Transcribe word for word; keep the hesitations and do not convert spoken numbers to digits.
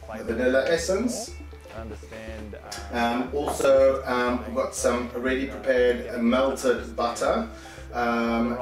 vanilla essence. Understand. Um, also, um, we've got some already prepared melted butter. Um,